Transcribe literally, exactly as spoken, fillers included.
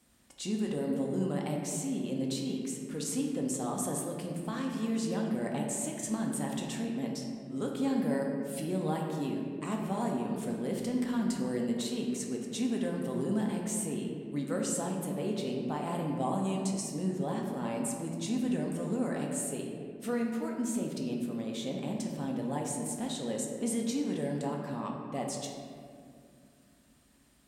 Juvederm Voluma X C in the cheeks perceive themselves as looking five years younger at six months after treatment. Look younger, feel like you. Add volume for lift and contour in the cheeks with Juvederm Voluma X C. Reverse signs of aging by adding volume to smooth laugh lines with Juvederm Volure X C. For important safety information and to find a licensed specialist, visit Juvederm dot com. That's